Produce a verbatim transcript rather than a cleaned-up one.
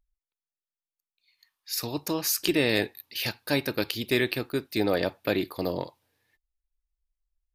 相当好きでひゃっかいとか聴いてる曲っていうのはやっぱりこの